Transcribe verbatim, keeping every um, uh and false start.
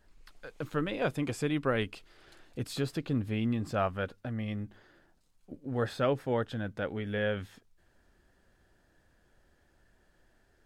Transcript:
For me, I think a city break, it's just the convenience of it. I mean, we're so fortunate that we live